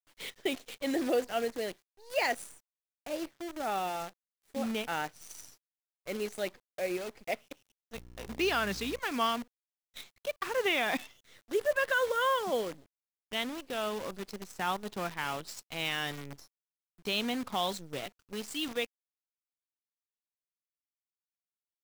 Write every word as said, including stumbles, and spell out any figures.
like, in the most obvious way, like, yes, a hurrah for Nick. us. And he's like, are you okay? Like, be honest, are you my mom? Get out of there. Leave Rebecca alone. Then we go over to the Salvatore house, and Damon calls Rick. We see Rick